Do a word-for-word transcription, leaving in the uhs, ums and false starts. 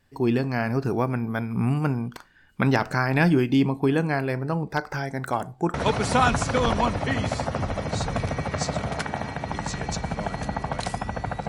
คุยเรื่องงานเขาถือว่ามันมันมันมันหยาบคายนะอยู่ดีมาคุยเรื่องงานเลยมันต้องทักทายกันก่อนพูด